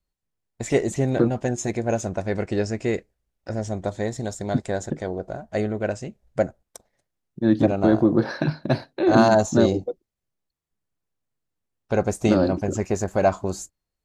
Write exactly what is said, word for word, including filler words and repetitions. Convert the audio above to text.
Es que, es que no, Pues, no pensé que fuera Santa Fe, porque yo sé que, o sea, Santa Fe, si no estoy mal, queda cerca de Bogotá. ¿Hay un lugar así? Bueno, el pero equipo de no. fútbol. Ah, No, sí. Pero pues, no, tin, no pensé mentira. que ese fuera justo.